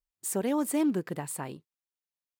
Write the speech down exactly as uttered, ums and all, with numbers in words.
それを全部ください。